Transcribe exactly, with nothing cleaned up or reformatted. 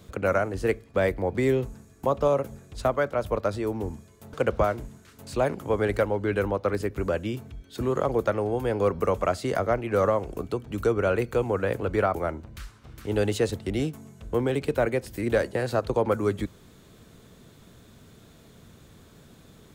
kendaraan listrik, baik mobil, motor, sampai transportasi umum. Kedepan, selain kepemilikan mobil dan motor listrik pribadi, seluruh angkutan umum yang beroperasi akan didorong untuk juga beralih ke moda yang lebih ramah. Indonesia sendiri memiliki target setidaknya satu koma dua juta